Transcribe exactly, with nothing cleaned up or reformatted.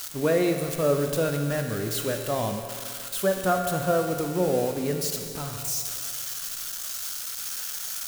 The wave of her returning memory swept on, swept up to her with a roar the instant past.